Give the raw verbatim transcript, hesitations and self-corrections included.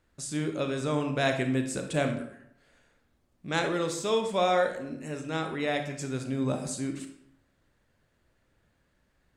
suit of his own back in mid-September. Matt Riddle so far has not reacted to this new lawsuit.